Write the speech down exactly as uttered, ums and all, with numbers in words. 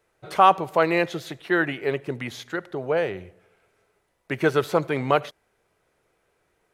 top of financial security, and it can be stripped away because of something much